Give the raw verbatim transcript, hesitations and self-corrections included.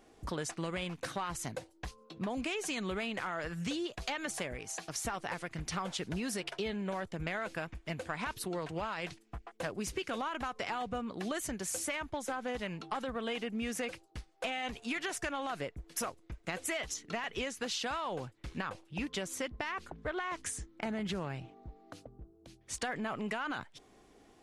vocalist Lorraine Klassen. Mongezi and Lorraine are the emissaries of South African township music in North America and perhaps worldwide. Uh, we speak a lot about the album, listen to samples of it and other related music, and you're just going to love it. So that's it. That is the show. Now, you just sit back, relax, and enjoy. Starting out in Ghana,